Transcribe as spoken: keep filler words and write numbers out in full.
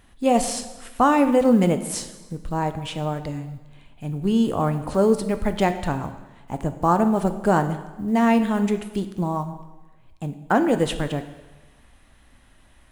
Yes, five little minutes, replied Michel Ardan, and we are enclosed in a projectile at the bottom of a gun nine hundred feet long. And under this project